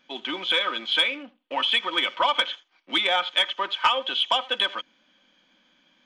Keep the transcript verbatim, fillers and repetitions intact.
Doomsayer insane or secretly a prophet? We asked experts how to spot the difference.